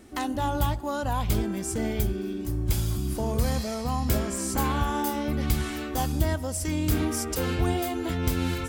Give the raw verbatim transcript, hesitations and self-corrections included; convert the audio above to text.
And I like what I hear me say. Forever on the side that never seems to win.